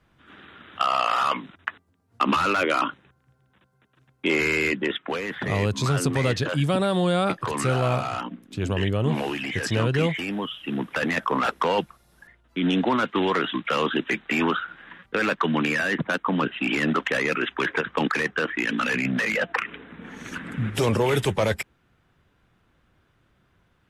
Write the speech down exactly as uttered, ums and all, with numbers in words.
a, a Málaga. Eh, después, ale čo som chcel povedať, že Ivana moja chcela, tiež mám Ivanu, keď si nevedel. Hicimos simultánea con la C O P y ninguna tuvo resultados efectivos. Entonces la comunidad está como exigiendo que haya respuestas concretas y de manera inmediata. Don Roberto, para que